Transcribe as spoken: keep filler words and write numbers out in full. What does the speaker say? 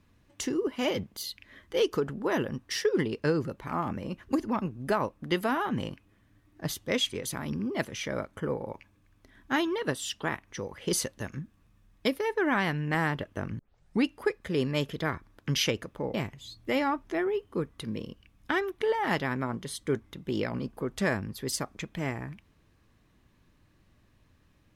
Two heads! They could well and truly overpower me, with one gulp devour me, especially as I never show a claw. I never scratch or hiss at them. If ever I am mad at them, we quickly make it up and shake a paw. Yes, they are very good to me. I'm glad I'm understood to be on equal terms with such a pair.